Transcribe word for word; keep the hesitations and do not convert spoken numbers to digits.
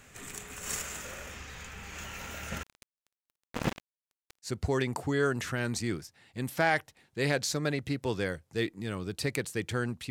supporting queer and trans youth. In fact, they had so many people there. They, you know, the tickets, they turned